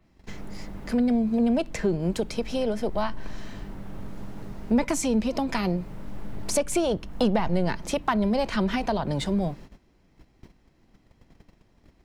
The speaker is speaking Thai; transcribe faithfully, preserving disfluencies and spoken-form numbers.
คือมันยังมันยังไม่ถึงจุดที่พี่รู้สึกว่าแมกกาซีนพี่ต้องการเซ็กซี่อีกอีกแบบหนึ่งอะที่ปันยังไม่ได้ทำให้ตลอดหนึ่งชั่วโมง